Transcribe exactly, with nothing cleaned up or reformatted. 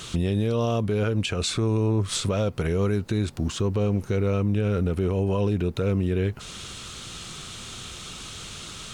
měnila během času své priority způsobem, které mě nevyhovovaly do té míry,